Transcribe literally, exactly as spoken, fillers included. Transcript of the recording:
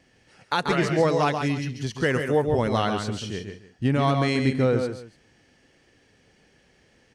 I think right. it's more it's likely like you just create a four-point line or some shit. You know, you know what I mean? Because